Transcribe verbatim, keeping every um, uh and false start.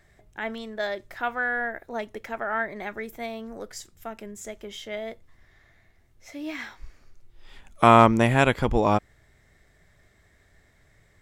I mean, the cover, like, the cover art and everything looks fucking sick as shit. So, yeah. Um, they had a couple of